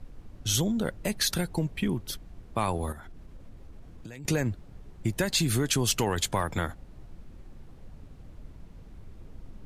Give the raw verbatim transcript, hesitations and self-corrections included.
Zonder extra compute power. Lenklen, Hitachi Virtual Storage Partner.